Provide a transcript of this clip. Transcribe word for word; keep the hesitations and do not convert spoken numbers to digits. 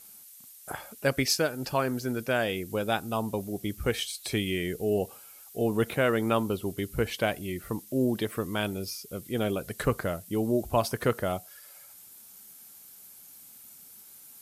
there'll be certain times in the day where that number will be pushed to you, or or recurring numbers will be pushed at you from all different manners of, you know, like the cooker. You'll walk past the cooker